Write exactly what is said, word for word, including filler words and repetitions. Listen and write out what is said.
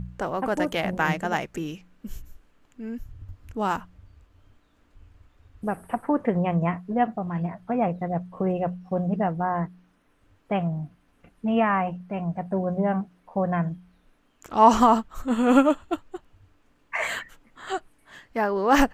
แต่ว่ากว่าจะแก่ตายก็หลายปีว่าแบบถ้าพูดถึงอย่างเงี้ยเรื่องประมาณเนี้ยก็อยากจะแบบคุยกับคนที่แบบว่าแต่งนิยายแต่งการ์ตูนเรื่องโคนันอ๋อ อยากรู้ว่า